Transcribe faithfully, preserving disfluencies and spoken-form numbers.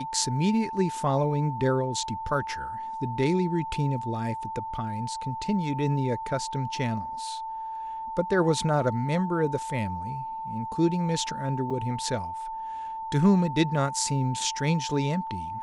Weeks immediately following Daryl's departure, the daily routine of life at the Pines continued in the accustomed channels. But there was not a member of the family, including Mister Underwood himself, to whom it did not seem strangely empty.